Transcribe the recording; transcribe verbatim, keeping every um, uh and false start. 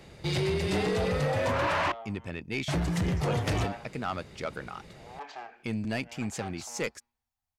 independent nations, but as an economic juggernaut. In nineteen seventy-six,